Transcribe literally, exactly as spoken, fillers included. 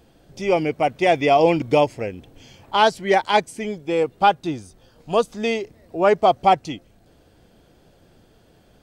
wamepatia their own girlfriend. As we are asking the parties, mostly Wiper Party,